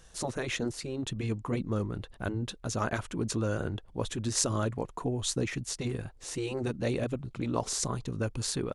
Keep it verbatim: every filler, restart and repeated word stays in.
Salvation seemed to be of great moment, and, as I afterwards learned, was to decide what course they should steer, seeing that they evidently lost sight of their pursuer.